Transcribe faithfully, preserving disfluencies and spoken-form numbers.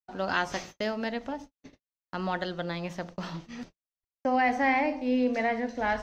आप लोग आ सकते हो मेरे पास, हम मॉडल बनाएंगे सबको। तो ऐसा है कि मेरा जो क्लास